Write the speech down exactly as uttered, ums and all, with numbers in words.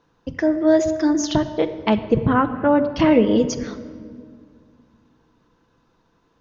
The vehicle was constructed at the Park Road Garage